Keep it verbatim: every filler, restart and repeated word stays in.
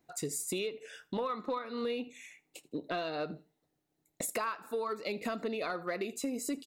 to see it. More importantly, uh, Scott, Forbes, and company are ready to secure